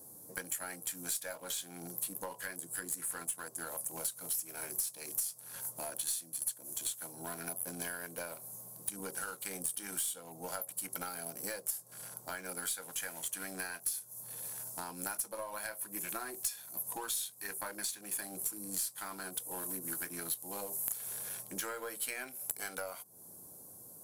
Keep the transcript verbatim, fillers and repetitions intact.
been trying to establish and keep all kinds of crazy fronts right there off the west coast of the United States. Uh, it just seems it's going to just come running up in there and uh, do what hurricanes do, so we'll have to keep an eye on it. I know there are several channels doing that. Um, that's about all I have for you tonight. Of course, if I missed anything, please comment or leave your videos below. Enjoy what you can, and uh,